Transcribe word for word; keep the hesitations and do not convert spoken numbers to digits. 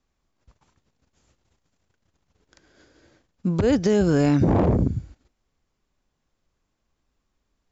бэ дэ вэ